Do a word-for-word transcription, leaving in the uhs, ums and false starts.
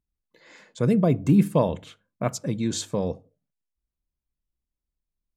So I think by default, that's a useful